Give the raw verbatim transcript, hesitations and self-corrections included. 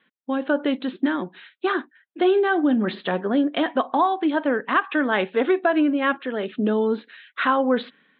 Well, I thought they'd just know. Yeah, they know when we're struggling. All the other afterlife, everybody in the afterlife knows how we're